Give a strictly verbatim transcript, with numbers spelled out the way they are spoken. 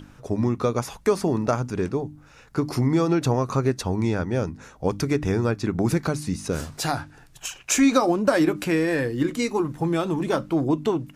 고물가가 섞여서 온다 하더라도 그 국면을 정확하게 정의하면 어떻게 대응할지를 모색할 수 있어요. 자, 추위가 온다 이렇게 일기예보를 보면 우리가 또 옷도